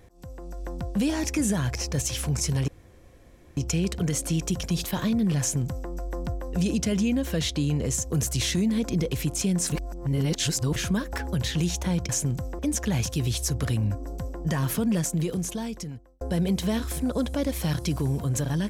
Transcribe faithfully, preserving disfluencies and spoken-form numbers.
Wer hat gesagt, dass sich Funktionalität und Ästhetik nicht vereinen lassen? Wir Italiener verstehen es, uns die Schönheit in der Effizienz, Geschmack und Schlichtheit ins Gleichgewicht zu bringen. Davon lassen wir uns leiten beim Entwerfen und bei der Fertigung unserer Lackierungen.